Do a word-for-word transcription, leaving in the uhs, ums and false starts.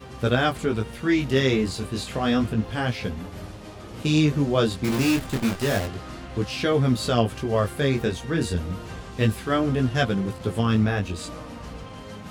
that after the three days of his triumphant passion, he who was believed to be dead would show himself to our faith as risen, enthroned in heaven with divine majesty.